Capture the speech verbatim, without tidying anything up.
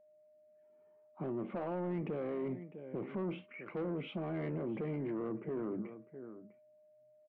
On the following day, the first clear sign of danger appeared.